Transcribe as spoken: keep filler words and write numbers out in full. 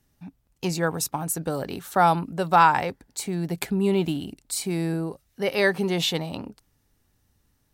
is your responsibility, from the vibe to the community to the air conditioning.